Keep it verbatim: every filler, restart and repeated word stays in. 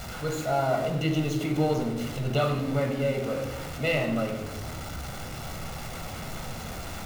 with uh, indigenous peoples and, and the W N B A, but man, like,